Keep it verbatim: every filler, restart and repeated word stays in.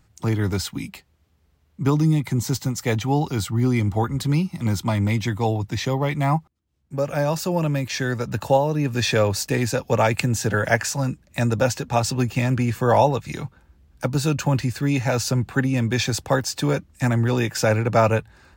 later this week. Building a consistent schedule is really important to me and is my major goal with the show right now, but I also want to make sure that the quality of the show stays at what I consider excellent and the best it possibly can be for all of you. Episode twenty-three has some pretty ambitious parts to it, and I'm really excited about it,